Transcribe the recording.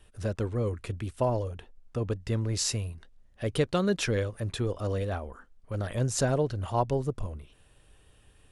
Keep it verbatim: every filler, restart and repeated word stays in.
that the road could be followed, though but dimly seen. I kept on the trail until a late hour, when I unsaddled and hobbled the pony.